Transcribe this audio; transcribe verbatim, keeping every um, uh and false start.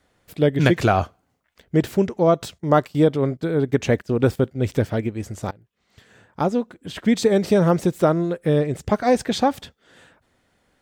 geschickt. Na klar. Mit Fundort markiert und äh, gecheckt. So, das wird nicht der Fall gewesen sein. Also Quietscheentchen haben es jetzt dann äh, ins Packeis geschafft.